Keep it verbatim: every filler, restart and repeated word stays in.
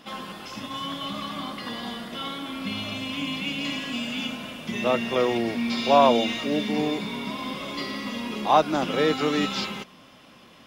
Dakle, u plavom uglu Adnan Redžović.